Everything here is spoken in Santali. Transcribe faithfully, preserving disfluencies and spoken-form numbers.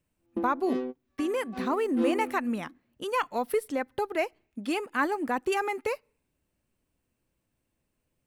ᱵᱟᱹᱵᱩ, ᱛᱤᱱᱟᱹᱜ ᱫᱷᱟᱣᱤᱧ ᱢᱮᱱ ᱟᱠᱟᱫ ᱢᱮᱭᱟ ᱤᱧᱟᱜ ᱚᱯᱷᱤᱥ ᱞᱮᱯᱴᱚᱯ ᱨᱮ ᱜᱮᱢ ᱟᱞᱚᱢ ᱜᱟᱛᱤᱜᱼᱟ ᱢᱮᱱᱛᱮ ?